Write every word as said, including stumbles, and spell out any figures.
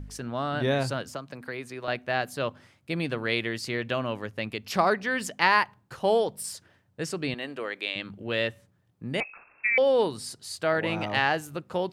six and one, yeah. or something crazy like that. So give me the Raiders here. Don't overthink it. Chargers at Colts. This will be an indoor game with Nick Foles starting wow. as the Colts